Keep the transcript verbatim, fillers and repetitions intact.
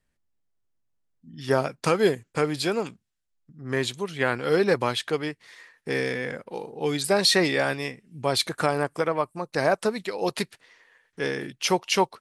Ya tabii tabii canım, mecbur yani, öyle başka bir e, o, o yüzden şey yani, başka kaynaklara bakmak da ya tabii ki o tip e, çok çok